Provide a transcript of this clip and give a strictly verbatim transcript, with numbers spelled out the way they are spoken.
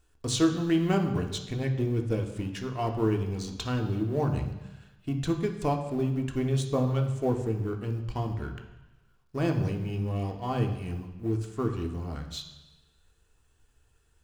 a certain remembrance connecting with that feature operating as a timely warning. He took it thoughtfully between his thumb and forefinger and pondered, Lamley meanwhile eyeing him with furtive eyes.